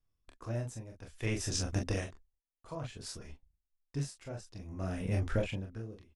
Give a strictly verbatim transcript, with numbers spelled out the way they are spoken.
glancing at the faces of the dead, cautiously, distrusting my impressionability.